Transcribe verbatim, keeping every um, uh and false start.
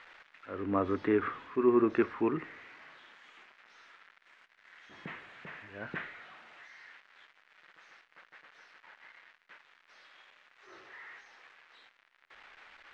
আৰু মাজতে সৰু সৰুকে ফুল ইয়া